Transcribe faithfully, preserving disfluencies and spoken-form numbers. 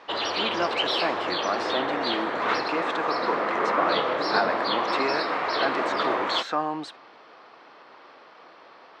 We'd love to thank you by sending you the gift of a book. It's by Alec Mortier, and it's called Psalms